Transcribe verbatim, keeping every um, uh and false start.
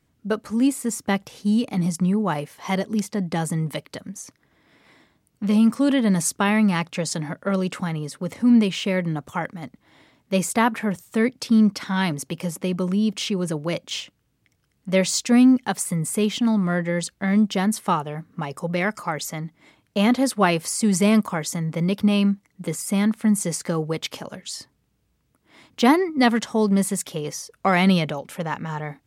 but police suspect he and his new wife had at least a dozen victims. They included an aspiring actress in her early twenties with whom they shared an apartment. They stabbed her thirteen times because they believed she was a witch. Their string of sensational murders earned Jen's father, Michael Bear Carson, and his wife, Suzanne Carson, the nickname the San Francisco Witch Killers. Jen never told Missus Case, or any adult for that matter,